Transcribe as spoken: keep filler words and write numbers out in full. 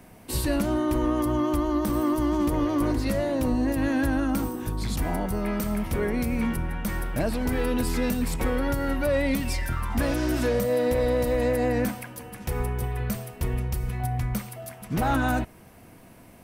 Yeah, so small but unafraid, as our innocence pervades music. My